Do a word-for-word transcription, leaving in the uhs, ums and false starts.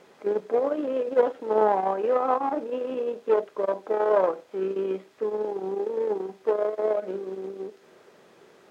Ты поешь моя, дитятко, по чисту полю.